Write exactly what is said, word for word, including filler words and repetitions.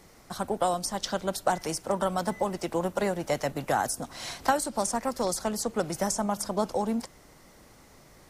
ხაკუკავამ საჩხერლებს პარტიის პროგრამა და პოლიტიკური პრიორიტეტები გააცნო. თავისუფალ საქართველოს ხელისუფლების დასამარცხებლად ორი